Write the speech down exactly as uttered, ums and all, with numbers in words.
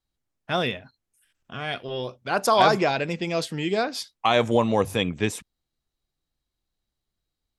Hell yeah. All right. Well, that's all I, have, I got. Anything else from you guys? I have one more thing. This